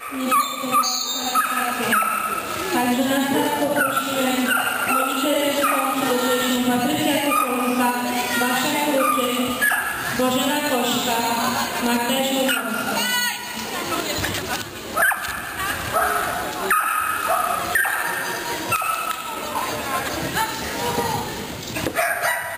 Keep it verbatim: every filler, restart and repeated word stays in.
Także na start poprosimy monitorę szkolną Patrycja Kukulska, Basia Krukiel, Bożena Koszka, Magda Ślubowska.